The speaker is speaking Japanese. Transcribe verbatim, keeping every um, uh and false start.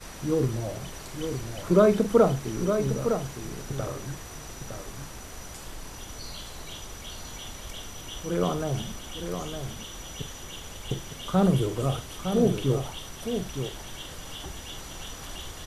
夜もフライトプランっていうフライトプランっていう歌うね。これはね、これはね、彼女が飛行機を飛行機を